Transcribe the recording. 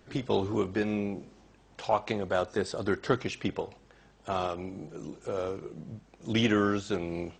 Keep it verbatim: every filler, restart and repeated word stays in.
people who have been talking about this, other Turkish people, um, uh, leaders and